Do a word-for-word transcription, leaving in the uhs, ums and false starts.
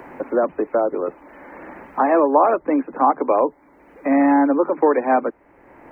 This is absolutely fabulous. I have a lot of things to talk about, and I'm looking forward to having